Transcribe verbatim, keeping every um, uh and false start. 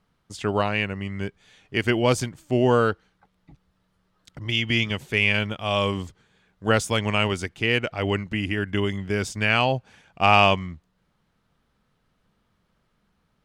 to Ryan. I mean, if it wasn't for me being a fan of wrestling when I was a kid, I wouldn't be here doing this now. Um,